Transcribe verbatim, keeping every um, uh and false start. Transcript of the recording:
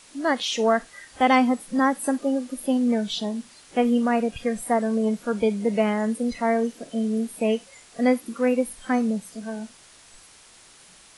Not sure that I had not something of the same notion, that he might appear suddenly and forbid the banns entirely for Amy's sake and as the greatest kindness to her.